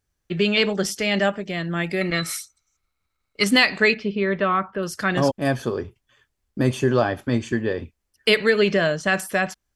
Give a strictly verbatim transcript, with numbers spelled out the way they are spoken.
Being able to stand up again, my goodness. Isn't that great to hear, Doc? Those kind of... Oh, absolutely. Makes your life, makes your day. It really does. That's, that's